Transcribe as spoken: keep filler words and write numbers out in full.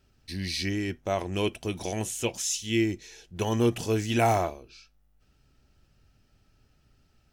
jugé par notre grand sorcier dans notre village.